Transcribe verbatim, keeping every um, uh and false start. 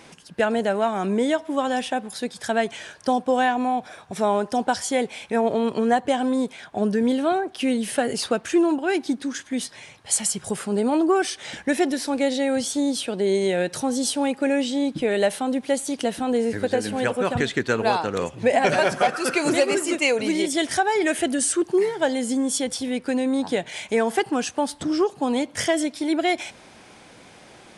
qui permet d'avoir un meilleur pouvoir d'achat pour ceux qui travaillent temporairement, enfin en temps partiel. Et on, on a permis en deux mille vingt qu'ils soient plus nombreux et qu'ils touchent plus. Ben ça, c'est profondément de gauche. Le fait de s'engager aussi sur des euh, transitions écologiques, euh, la fin du plastique, la fin des exploitations hydrocarbures. Qu'est-ce qui est à droite alors? Mais, euh, pas tout ce que vous avez vous, cité, Olivier. Vous disiez le travail, le fait de soutenir les initiatives économiques. Et en fait, moi, je pense toujours qu'on est très équilibré.